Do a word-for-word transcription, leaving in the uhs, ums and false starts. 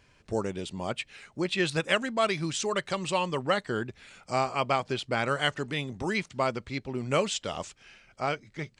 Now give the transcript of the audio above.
reported as much, which is that everybody who sort of comes on the record uh, about this matter after being briefed by the people who know stuff uh,